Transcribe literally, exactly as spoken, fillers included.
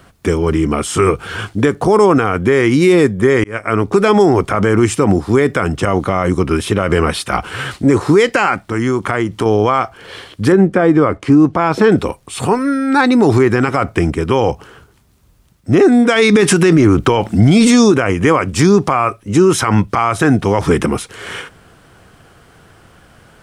ております。で、コロナで家であの果物を食べる人も増えたんちゃうかということで調べました。で、増えたという回答は全体では きゅうパーセント。そんなにも増えてなかったんけど、年代別で見るとにじゅう代ではじゅうパーセント、じゅうさんパーセントが増えてます。